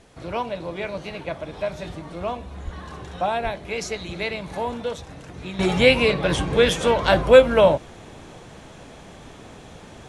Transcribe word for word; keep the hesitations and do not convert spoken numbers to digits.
El gobierno tiene que apretarse el cinturón para que se liberen fondos y le llegue el presupuesto al pueblo.